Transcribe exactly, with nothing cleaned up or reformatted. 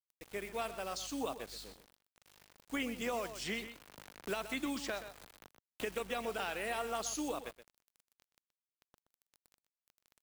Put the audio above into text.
e che riguarda la sua persona. Quindi oggi la fiducia che dobbiamo dare è alla sua persona.